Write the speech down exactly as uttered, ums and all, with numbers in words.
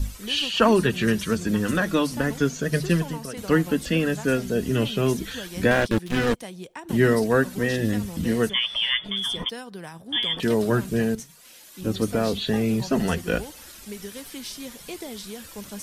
show that you're interested in him. That goes back to Second Timothy like three fifteen. It says that, you know, show God that you're, you're a workman and you're, you're a workman that's without shame, something like that.